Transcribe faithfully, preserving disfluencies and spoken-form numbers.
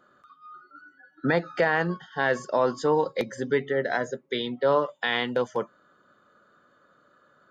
McCann has also exhibited as a painter and a photographer.